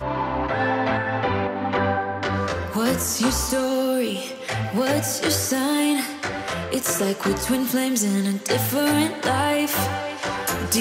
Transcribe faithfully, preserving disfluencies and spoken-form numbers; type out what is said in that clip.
What's your story? What's your sign? It's like we're twin flames in a different life.